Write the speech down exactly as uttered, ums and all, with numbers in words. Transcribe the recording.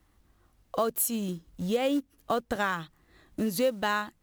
oti, yei, otra, nzue ba